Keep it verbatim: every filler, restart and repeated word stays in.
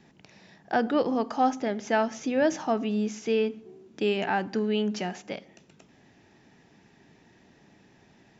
A group who calls themselves Serious Hobbyists say they are doing just that.